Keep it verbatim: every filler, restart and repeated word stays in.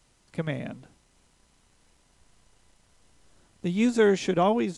command. The user should always